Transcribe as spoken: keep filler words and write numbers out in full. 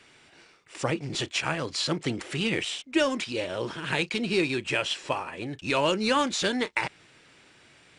Frightens a child something fierce. Don't yell. I can hear you just fine. Jon Jonsson.